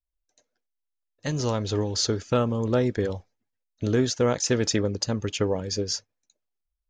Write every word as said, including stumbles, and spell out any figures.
Enzymes are also thermolabile and lose their activity when the temperature rises.